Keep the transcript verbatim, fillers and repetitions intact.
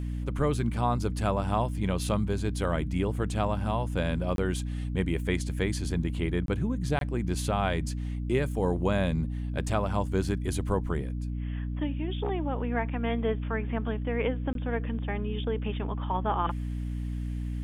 The pros and cons of telehealth, you know, some visits are ideal for telehealth and others, maybe a face-to-face is indicated, but who exactly decides if or when a telehealth visit is appropriate? So usually what we recommend is, for example, if there is some sort of concern, usually a patient will call the office